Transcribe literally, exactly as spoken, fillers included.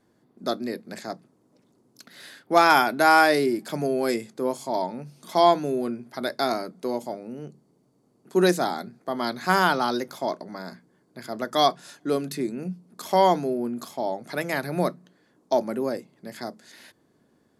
.net นะครับว่าได้ขโมยตัวของข้อมูลเอ่อตัวของผู้โดยสารประมาณห้าล้านเรคคอร์ดออกมานะครับแล้วก็รวมถึงข้อมูลของพนักงานทั้งหมดออกมาด้วยนะครับ